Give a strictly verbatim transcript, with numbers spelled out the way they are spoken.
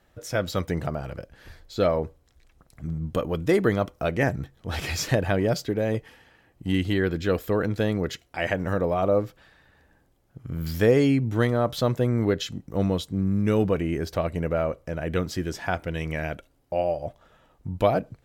let's have something come out of it. So, but what they bring up, again, like I said, how yesterday you hear the Joe Thornton thing, which I hadn't heard a lot of. They bring up something which almost nobody is talking about, and I don't see this happening at all. But